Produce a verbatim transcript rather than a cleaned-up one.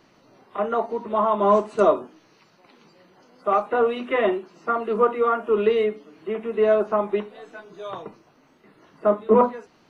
Annakut Maha Mahotsav. So after weekend, some devotee want to leave due to their some business and job. Some devotees